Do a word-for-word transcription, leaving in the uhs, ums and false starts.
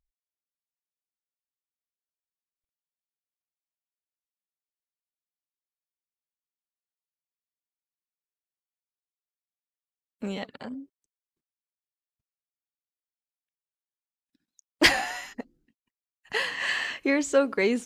Yeah. You're so graceful.